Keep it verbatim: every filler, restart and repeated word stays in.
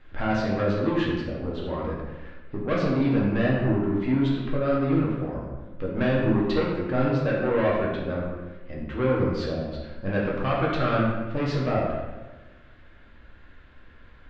passing resolutions that was wanted. It wasn't even men who would refuse to put on the uniform, but men who would take the guns that were offered to them and drill themselves, and at the proper time face about.